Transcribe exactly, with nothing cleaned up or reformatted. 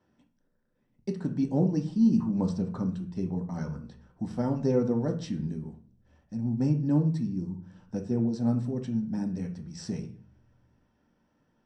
It could be only he who must have come to Tabor Island, who found there the wretch you knew, and who made known to you that there was an unfortunate man there to be saved.